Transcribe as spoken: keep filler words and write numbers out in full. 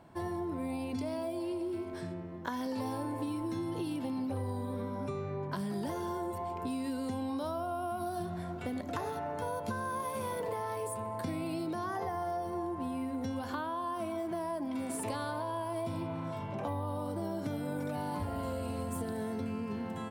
Every day I love you even more. I love you more than apple pie and ice cream. I love you higher than the sky or the horizon.